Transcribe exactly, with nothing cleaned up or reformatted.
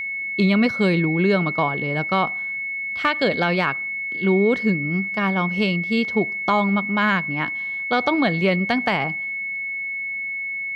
อิงยังไม่เคยรู้เรื่องมาก่อนเลยแล้วก็ถ้าเกิดเราอยากรู้ถึงการร้องเพลงที่ถูกต้องมากๆเนี้ยเราต้องเหมือนเรียนตั้งแต่